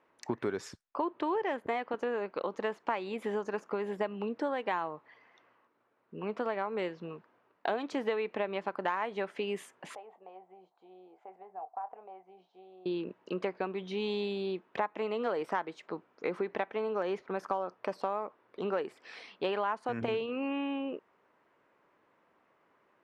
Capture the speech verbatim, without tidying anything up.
Culturas. Culturas, né? Contra outros países, outras coisas. É muito legal. Muito legal mesmo. Antes de eu ir pra minha faculdade, eu fiz seis meses de... Seis meses não, quatro meses de intercâmbio de... pra aprender inglês, sabe? Tipo, eu fui pra aprender inglês pra uma escola que é só inglês. E aí lá só uhum. tem...